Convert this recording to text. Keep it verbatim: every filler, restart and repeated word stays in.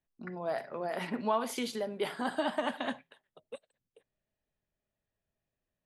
Ouais, ouais, moi aussi je l'aime bien.